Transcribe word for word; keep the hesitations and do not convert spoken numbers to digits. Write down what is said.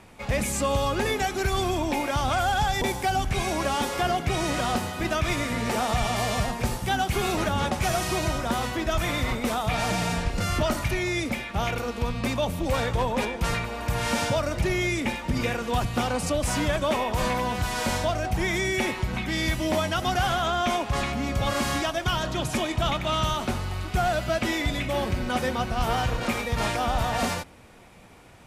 Es sol y negrura, ay, qué locura, qué locura, vida mía. Qué locura, qué locura, vida mía. Por ti ardo en vivo fuego, por ti pierdo hasta el sosiego, por ti vivo enamorado y por ti además yo soy capaz de pedir limosna, de matar y de matar.